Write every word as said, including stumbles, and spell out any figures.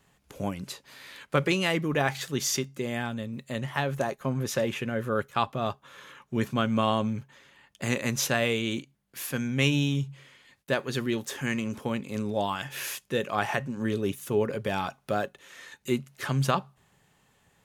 point. But being able to actually sit down and, and have that conversation over a cuppa with my mum and, and say, for me, that was a real turning point in life that I hadn't really thought about, but it comes up